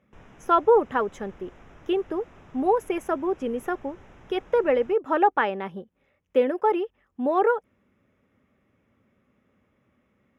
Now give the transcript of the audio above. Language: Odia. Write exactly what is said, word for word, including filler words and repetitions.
ସବୁ ଉଠାଉଛନ୍ତି, କିନ୍ତୁ ମୁଁ ସେ ସବୁ ଜିନିଷକୁ କେତେବେଳେ ବି ଭଲ ପାଏ ନାହିଁ, ତେଣୁକରି ମୋର